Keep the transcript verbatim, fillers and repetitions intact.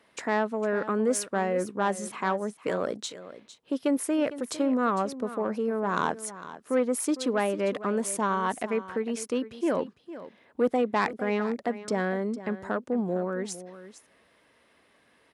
traveler on this road rises Haworth village. He can see it for two miles before he arrives, for it is situated on the side of a pretty steep hill, with a background of dun and purple moors.